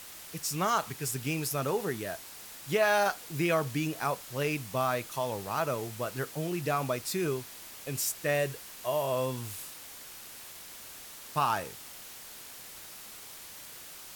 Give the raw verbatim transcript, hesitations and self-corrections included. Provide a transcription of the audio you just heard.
It's not, because the game is not over yet. Yeah, they are being outplayed by Colorado, but they're only down by two instead of five.